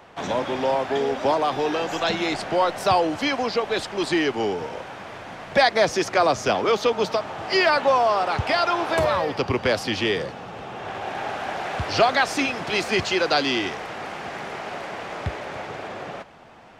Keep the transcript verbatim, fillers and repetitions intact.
Logo, logo, bola rolando na E A Sports, ao vivo, jogo exclusivo. Pega essa escalação, eu sou o Gustavo. E agora, quero ver alta pro P S G. Joga simples e tira dali.